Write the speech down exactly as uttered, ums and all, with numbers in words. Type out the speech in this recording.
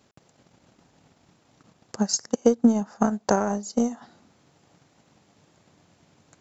последняя фантазия